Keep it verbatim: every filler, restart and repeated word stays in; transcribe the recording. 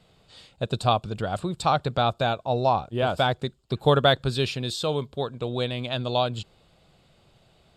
at the top of the draft. We've talked about that a lot. Yes. The fact that the quarterback position is so important to winning and the longevity